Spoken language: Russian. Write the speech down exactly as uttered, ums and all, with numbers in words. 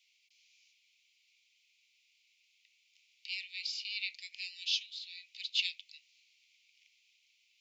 Первая серия, когда нашел свою перчатку.